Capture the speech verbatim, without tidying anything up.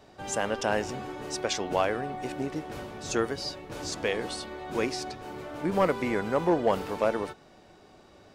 sanitizing, special wiring if needed, service, spares, waste. We want to be your number one provider of